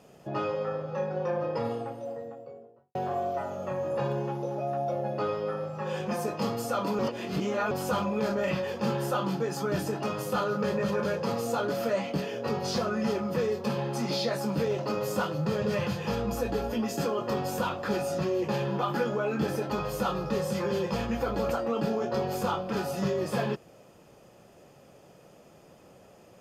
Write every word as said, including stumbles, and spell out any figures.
C'est tout ça me, rien que ça me remet, tout ça me besoin, c'est tout ça le mène, remet tout ça le fait, tout j'en lié me fait, tout petit geste me fait, tout ça me donne, c'est définition, tout ça creusier, pas le well mais c'est tout ça me désirer, lui fait contact l'amour et tout ça plaisir.